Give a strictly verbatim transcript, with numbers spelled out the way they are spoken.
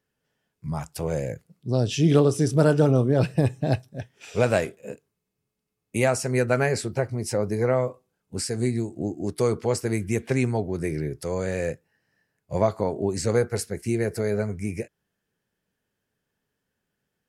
Ma to je... Znači, igralo se i s Maradonom, jel? Gledaj, ja sam jedanaest utakmica odigrao u Sevilju u, u toj postavi gdje tri mogu da igraju. To je ovako, iz ove perspektive, to je jedan giga...